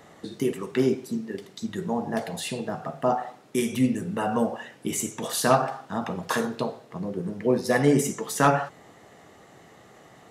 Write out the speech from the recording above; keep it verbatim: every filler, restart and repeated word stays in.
développée qui, qui demande l'attention d'un papa et d'une maman. Et c'est pour ça, hein, pendant très longtemps, pendant de nombreuses années, c'est pour ça